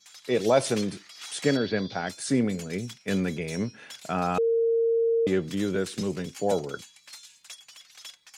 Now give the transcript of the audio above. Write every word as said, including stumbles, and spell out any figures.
it lessened Skinner's impact, seemingly, in the game. Uh, you view this moving forward?